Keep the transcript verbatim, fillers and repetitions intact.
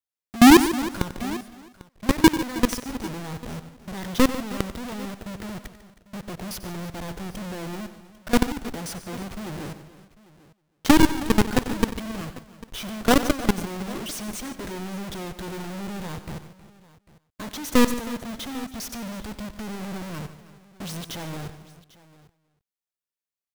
Acesta este lucrul cel mai pustiu din tot imperiul roman, își zicea el.